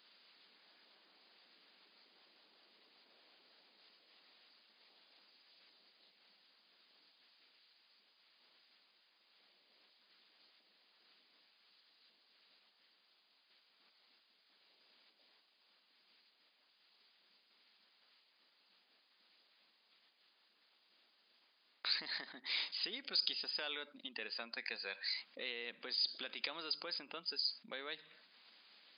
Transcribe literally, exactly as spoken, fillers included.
Sí, pues quizás sea algo interesante que hacer. Eh, pues platicamos después entonces. Bye bye.